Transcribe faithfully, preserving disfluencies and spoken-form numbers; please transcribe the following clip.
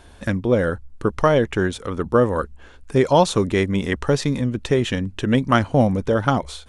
and Blair, proprietors of the Brevort. They also gave me a pressing invitation to make my home at their house.